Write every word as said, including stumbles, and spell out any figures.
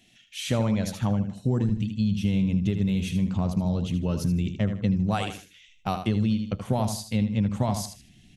showing us how important the I Ching and divination and cosmology was in the in life, uh, elite across in, in across